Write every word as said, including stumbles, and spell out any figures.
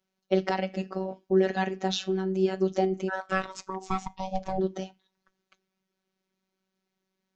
elkarrekiko ulergarritasun handia duten tipo garrantzitsuak egiten dute.